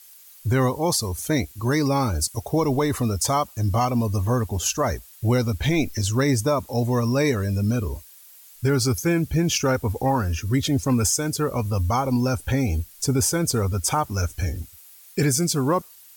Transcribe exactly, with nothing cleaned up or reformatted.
There are also faint gray lines a quarter away from the top and bottom of the vertical stripe, where the paint is raised up over a layer in the middle. There is a thin pinstripe of orange reaching from the center of the bottom left pane to the center of the top left pane. It is interrupted